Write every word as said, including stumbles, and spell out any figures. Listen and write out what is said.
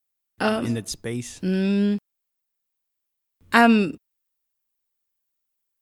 uh, in that space? Mm, I'm